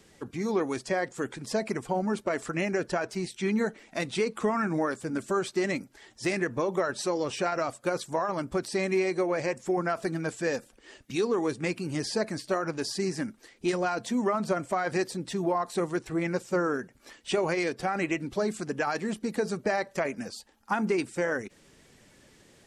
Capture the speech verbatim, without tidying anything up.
Buehler was tagged for consecutive homers by Fernando Tatis Junior and Jake Cronenworth in the first inning. Xander Bogaerts' solo shot off Gus Varlin put San Diego ahead four nothing in the fifth. Buehler was making his second start of the season. He allowed two runs on five hits and two walks over three and a third. Shohei Ohtani didn't play for the Dodgers because of back tightness. I'm Dave Ferry.